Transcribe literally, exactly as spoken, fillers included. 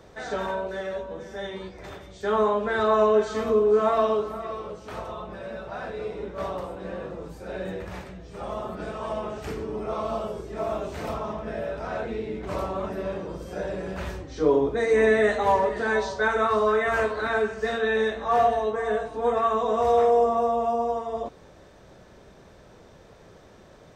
شام حسین شام عاشورا شام غریبان حسین شام عاشورا یا شام غریبان حسین شعله آتش برآید از دل آب فرات